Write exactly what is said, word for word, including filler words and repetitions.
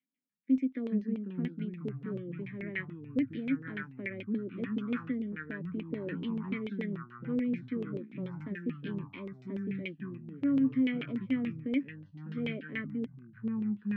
Visitor will probablyถูกลงวิหาร which is aspired to destination for people in Parisian tourist to book for sightseeing and sightseeing. From Thailand Entrance Fest, there are